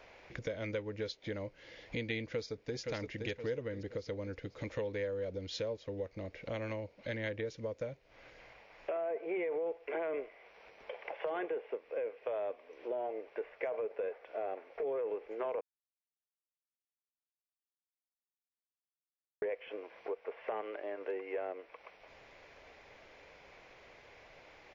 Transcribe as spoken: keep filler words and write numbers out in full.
and they were just, you know, in the interest at this time to get rid of him because they wanted to control the area themselves or whatnot. I don't know. Any ideas about that? Uh, yeah, well, um, scientists have, have uh, long discovered that um, oil is not a reaction with the sun and the um,